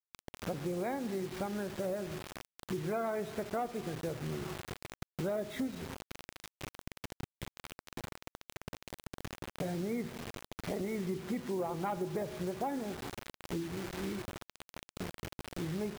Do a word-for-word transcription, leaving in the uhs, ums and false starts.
But the land is something that has, is very aristocratic in certain way, very choosy. And if, and if the people are not the best in the finance, it, it, it, it makes